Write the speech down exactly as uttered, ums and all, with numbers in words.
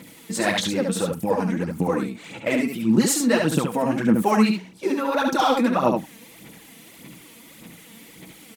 It's actually episode four hundred forty. And if you listen to episode four hundred forty, you know what I'm talking about.